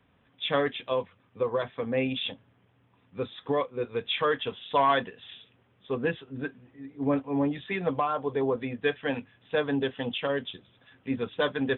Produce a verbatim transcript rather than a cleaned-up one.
Church of the Reformation, the, the, the Church of Sardis. So this, the, when, when you see in the Bible, there were these different, seven different churches. These are seven different